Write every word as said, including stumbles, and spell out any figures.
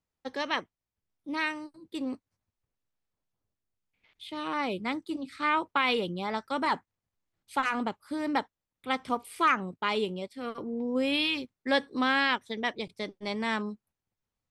แล้วก็แบบนั่งกินใช่นั่งกินข้าวไปอย่างเงี้ยแล้วก็แบบฟังแบบคลื่นแบบกระทบฝั่งไปอย่างเงี้ยเธออุ้ยเลิศมากฉันแบบอยากจะแนะนำ